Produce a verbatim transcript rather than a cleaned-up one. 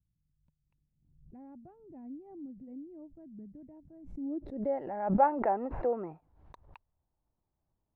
Larabanga nye moslemiwo ƒe gbedoɖaƒe si wotu ɖe Larabanga nuto me.